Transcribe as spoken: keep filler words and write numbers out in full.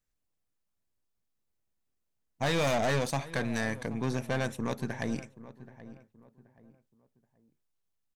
ايوه ايوه صح، كان كان جوزها فعلا في الوقت ده حقيقي.